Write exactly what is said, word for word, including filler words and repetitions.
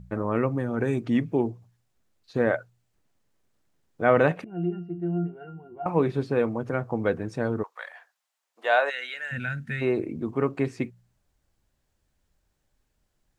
ganó a los mejores equipos. O sea, la verdad es que la liga sí tiene un nivel muy bajo y eso se demuestra en las competencias europeas. Ya de ahí en adelante, yo creo que sí.